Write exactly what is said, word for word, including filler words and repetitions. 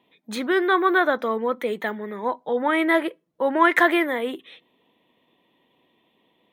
自分のものだと思っていたものを思い投げ、思いかけない